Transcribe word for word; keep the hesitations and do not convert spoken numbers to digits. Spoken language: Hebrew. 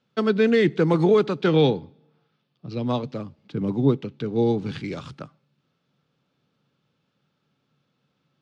המדינית, תמגרו את הטרור. אז אמרת, תמגרו את הטרור וחייכת.